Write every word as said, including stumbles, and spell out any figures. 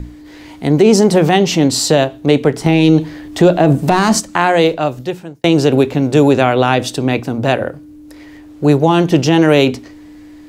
And these interventions uh, may pertain to a vast array of different things that we can do with our lives to make them better. We want to generate